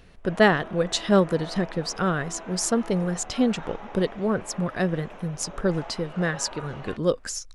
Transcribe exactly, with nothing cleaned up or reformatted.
But that which held the detective's eyes was something less tangible but at once more evident than superlative masculine good looks.